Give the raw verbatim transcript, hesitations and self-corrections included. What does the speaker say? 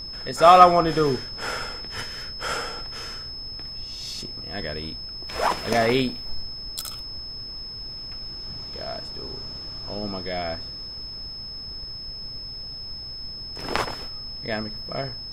It's all I want to do. Shit, man, I gotta eat. I gotta eat. Gosh, dude. Oh my gosh. I gotta make a fire.